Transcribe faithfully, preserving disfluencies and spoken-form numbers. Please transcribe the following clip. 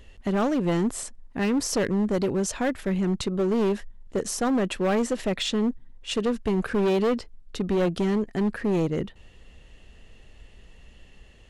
At all events, I am certain that it was hard for him to believe that so much wise affection should have been created to be again uncreated.